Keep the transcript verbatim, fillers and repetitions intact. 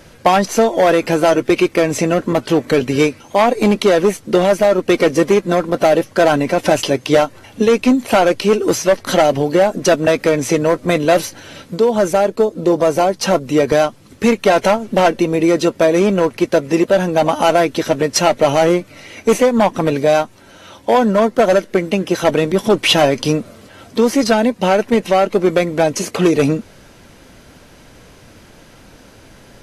पाँच सौ और एक हजार रूपए के करेंसी नोट मतरूक कर दिए और इनकी एवज दो हजार रूपए का जदीद नोट मुतारिफ कराने का फैसला किया। लेकिन सारा खेल उस वक्त खराब हो गया जब नए करेंसी नोट में लफ्ज दो हजार को दो बाजार छाप दिया गया। फिर क्या था, भारतीय मीडिया जो पहले ही नोट की तब्दीली पर हंगामा आराई की खबरें छाप रहा है, इसे मौका मिल गया और नोट पर गलत प्रिंटिंग की खबरें भी खूब शाया की। दूसरी जानिब भारत में इतवार को भी बैंक ब्रांचेस खुली रहीं।